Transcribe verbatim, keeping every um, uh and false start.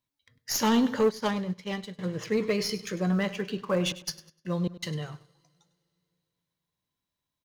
Sine, cosine, and tangent are the three basic trigonometric equations you'll need to know.